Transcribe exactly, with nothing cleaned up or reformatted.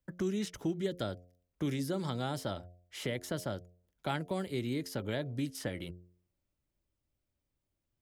Tourist खूब येतात, tourism हांगा आसा, शॅक्स आसात, काणकोण एरियेक सगळ्याक बीच सायडीन.